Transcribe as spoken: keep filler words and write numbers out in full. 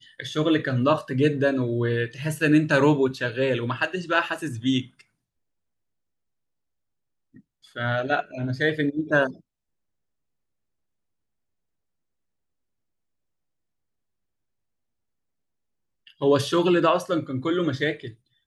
الشغل كان ضغط جدا، وتحس ان انت روبوت شغال ومحدش بقى حاسس بيك. فلا انا شايف ان انت. هو الشغل ده اصلا كان كله مشاكل.